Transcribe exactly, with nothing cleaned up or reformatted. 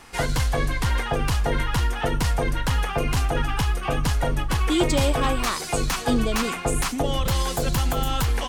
D J Hi-Hat in the mix.